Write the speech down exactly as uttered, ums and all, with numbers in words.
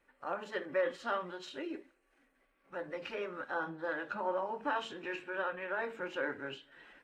I was in bed sound asleep when they came and uh, called all passengers put on your life preservers.